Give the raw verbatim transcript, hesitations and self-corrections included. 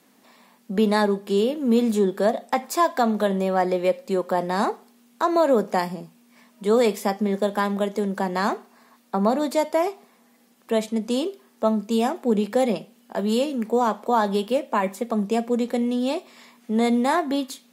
बिना रुके मिलजुल कर अच्छा काम करने वाले व्यक्तियों का नाम अमर होता है। जो एक साथ मिलकर काम करते उनका नाम अमर हो जाता है। प्रश्न तीन, पंक्तियां पूरी करें। अब ये इनको आपको आगे के पार्ट से पंक्तियां पूरी करनी है। नन्ना बीज